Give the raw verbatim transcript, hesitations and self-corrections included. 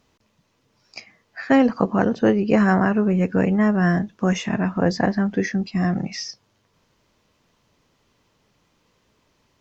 خیلی خب، حالا تو دیگه همه رو به یه گاری نبند، با شرف و عزت هم توشون کم نیست.